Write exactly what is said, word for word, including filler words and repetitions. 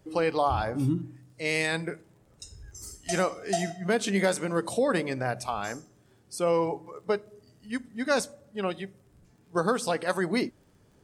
played live, mm-hmm. and you know, you, you mentioned you guys have been recording in that time. So, but you you guys, you know, you rehearse like every week.